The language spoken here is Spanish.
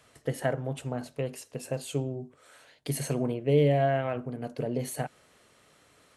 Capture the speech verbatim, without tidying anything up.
expresar mucho más, puede expresar su, quizás alguna idea, alguna naturaleza